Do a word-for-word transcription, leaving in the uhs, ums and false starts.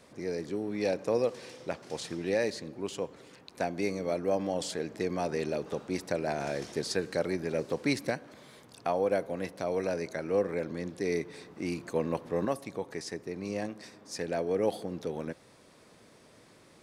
de lluvia, todas las posibilidades, incluso también evaluamos el tema de la autopista, la, el tercer carril de la autopista. Ahora con esta ola de calor realmente y con los pronósticos que se tenían, se elaboró junto con el